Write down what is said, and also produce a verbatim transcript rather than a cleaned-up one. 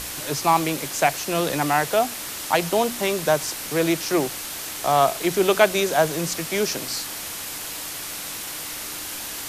Islam being exceptional in America, I don't think that's really true. Uh, if you look at these as institutions,